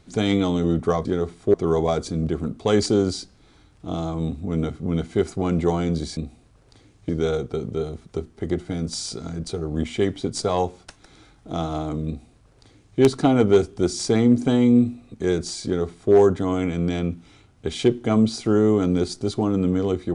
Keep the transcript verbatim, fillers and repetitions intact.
thing, only we've dropped you know, four of the robots in different places. Um, when, the, when the fifth one joins, you see the, the, the, the picket fence, uh, it sort of reshapes itself. Um, here's kind of the, the same thing. It's you know four join, and then a ship comes through, and this, this one in the middle, if you